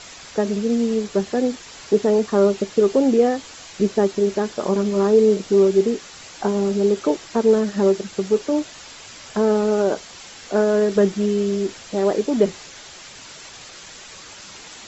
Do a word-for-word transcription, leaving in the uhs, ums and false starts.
diri, bahkan misalnya hal kecil pun dia bisa cerita ke orang lain gitu loh. Jadi uh, menurutku karena hal tersebut tuh uh, uh, bagi cewek itu udah